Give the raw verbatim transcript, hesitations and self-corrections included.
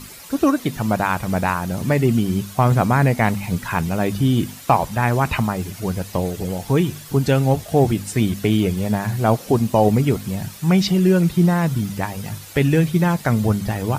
ก็ธุรกิจธรรมดาธรรมดาเนอะไม่ได้มีความสามารถในการแข่งขันอะไรที่ตอบได้ว่าทำไมถึงควรจะโตผมบอกเฮ้ยคุณเจองบโควิดสี่ปีอย่างเงี้ยนะแล้วคุณโตไม่หยุดเนี้ยไม่ใช่เรื่องที่น่าดีใจนะเป็นเรื่องที่น่ากังวลใจว่า